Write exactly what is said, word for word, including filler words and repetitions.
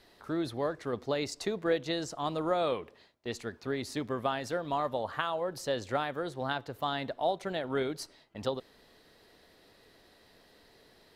Crews work to replace two bridges on the road. District three Supervisor Marvel Howard says drivers will have to find alternate routes until the